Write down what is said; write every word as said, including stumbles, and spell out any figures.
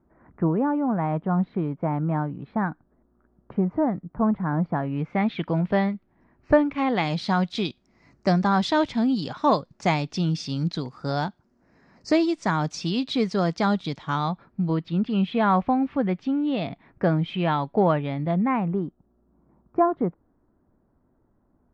主要用来装饰在庙宇上，尺寸通常小于三十公分，分开来烧制，等到烧成以后再进行组合。所以早期制作交趾陶不仅仅需要丰富的经验，更需要过人的耐力。交趾